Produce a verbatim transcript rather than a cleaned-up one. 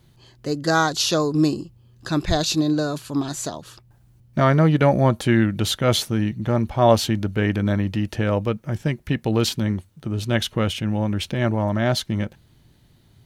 that God showed me compassion and love for myself. Now, I know you don't want to discuss the gun policy debate in any detail, but I think people listening to this next question will understand while I'm asking it.